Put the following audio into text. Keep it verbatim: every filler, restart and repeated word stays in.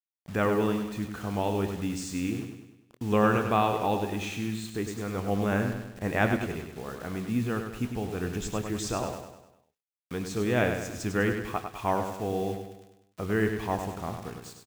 that are willing to come all the way to D C, learn about all the issues facing on the homeland, and advocating for it. I mean, these are people that are just like yourself. And so, yeah, it's, it's a very po- powerful, a very powerful conference.